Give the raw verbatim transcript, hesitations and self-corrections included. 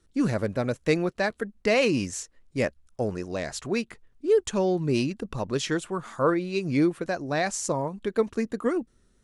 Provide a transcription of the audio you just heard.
You haven't done a thing with that for days. Yet only last week, you told me the publishers were hurrying you for that last song to complete the group.